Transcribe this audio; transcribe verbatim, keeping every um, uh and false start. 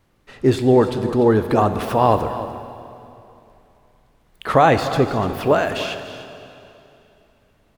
is Lord to the glory of God the Father. Christ took on flesh.